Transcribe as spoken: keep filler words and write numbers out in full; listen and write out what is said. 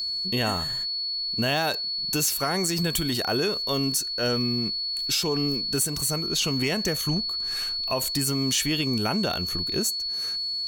Ja, naja, das fragen sich natürlich alle und ähm, schon das Interessante ist, schon während der Flug auf diesem schwierigen Landeanflug ist,